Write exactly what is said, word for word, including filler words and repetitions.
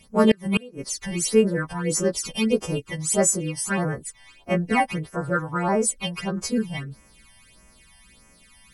One of the natives put his finger upon his lips to indicate the necessity of silence, and beckoned for her to rise and come to him.